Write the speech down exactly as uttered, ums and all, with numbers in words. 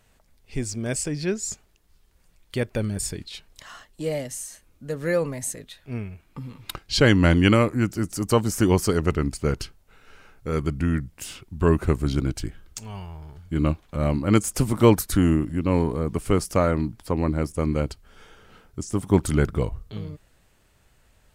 his messages get the message. Yes, the real message. Mm. Mm-hmm. Shame, man. You know, it's it's, it's obviously also evident that uh, the dude broke her virginity. Oh. You know, um, and it's difficult to, you know, uh, the first time someone has done that, it's difficult to let go. Mm.